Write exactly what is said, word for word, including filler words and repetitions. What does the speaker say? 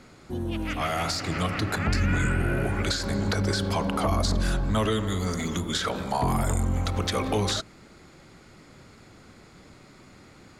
I ask you not to continue listening to this podcast. Not only will you lose your mind, but you'll also